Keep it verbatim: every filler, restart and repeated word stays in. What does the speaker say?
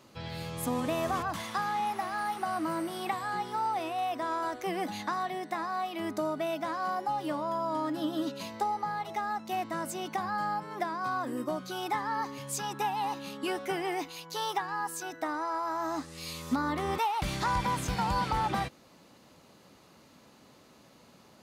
それは会えないまま未来を描くアルタイルとベガのように止まりかけた時間が動き出してゆく気がした。まるで裸足のまま